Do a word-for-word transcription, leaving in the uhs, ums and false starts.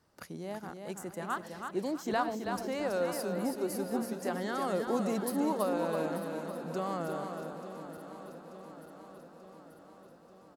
prière, et cetera. Et donc, il a rencontré euh, ce groupe, ce groupe luthérien euh, au détour euh, d'un... Euh,